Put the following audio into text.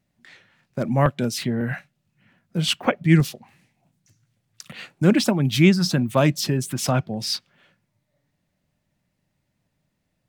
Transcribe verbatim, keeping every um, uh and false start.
that Mark does here that is quite beautiful. Notice that when Jesus invites his disciples,